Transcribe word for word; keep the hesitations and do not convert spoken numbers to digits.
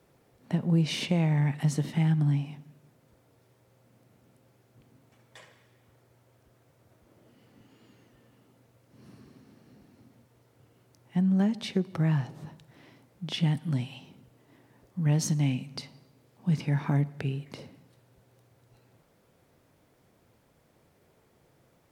that we share as a family. And let your breath gently resonate with your heartbeat.